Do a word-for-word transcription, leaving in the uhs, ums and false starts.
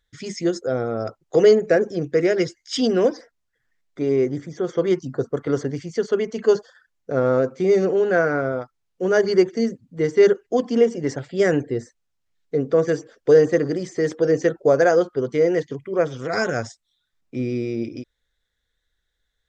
edificios, ah, comentan, imperiales chinos que edificios soviéticos, porque los edificios soviéticos ah, tienen una, una directriz de ser útiles y desafiantes. Entonces pueden ser grises, pueden ser cuadrados, pero tienen estructuras raras. Y,